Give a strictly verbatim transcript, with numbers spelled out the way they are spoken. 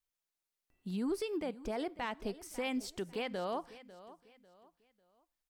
Using their telepathic sense together,